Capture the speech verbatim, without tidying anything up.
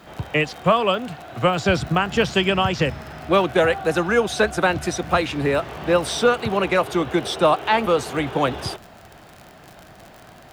It's Poland versus Manchester United. Well, Derek, there's a real sense of anticipation here. They'll certainly want to get off to a good start and first three points.